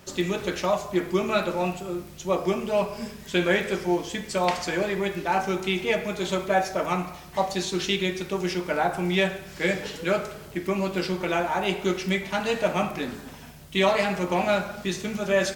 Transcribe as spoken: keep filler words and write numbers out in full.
Die Mutter geschafft, wir Buben, da waren zwei Buben da, so im Alter von siebzehn, achtzehn Jahren, die wollten da voll gehen. Die Mutter sagt, bleibt bei der Hand, habt ihr es so schön gekriegt, da habe ich Schokolade von mir. Gell? Ja, die Buben hat der Schokolade auch recht gut geschmeckt, haben nicht daheim geblieben. Die Jahre haben vergangen bis fünfunddreißig.